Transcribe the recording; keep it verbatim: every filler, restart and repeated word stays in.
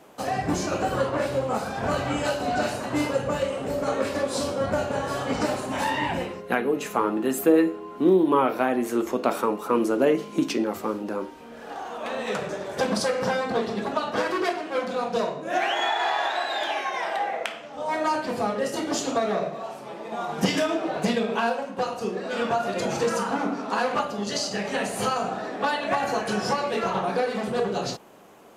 یک اوج فهمیدست ما غیر زلفوتا خم خم زده هیچی نفهمیدم. دیدم دیدم الان باتو این باتو تو دستی کو الان باتو جشی دکی سال من این باتو تو فهم میکنم اگر این نبودش